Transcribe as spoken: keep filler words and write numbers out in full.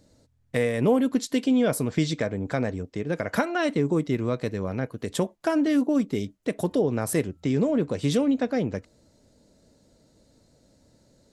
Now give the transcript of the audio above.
えー、能力値的にはそのフィジカルにかなり寄っている。だから考えて動いているわけではなくて、直感で動いていってことをなせるっていう能力は非常に高いんだ。